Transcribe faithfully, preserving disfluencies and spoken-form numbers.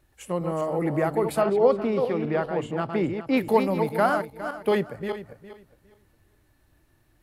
Στον uh, Ολυμπιακό, εξάλλου ό,τι είχε ο Ολυμπιακός να πει οικονομικά, το είπε.